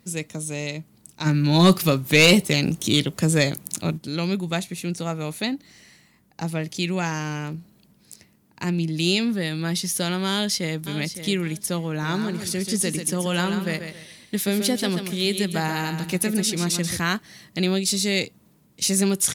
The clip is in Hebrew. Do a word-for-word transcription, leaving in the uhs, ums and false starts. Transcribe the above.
זה כזה עמוק בבטן, כאילו כזה, עוד לא מגובש בשום צורה ואופן, אבל כאילו ה... המילים ומה שסול אמר, שבאמת כאילו ליצור עולם, אני חושבת שזה ליצור עולם, ולפעמים שאתה מקריא את זה בקצב נשימה שלך, אני מרגישה שזה מצחיק.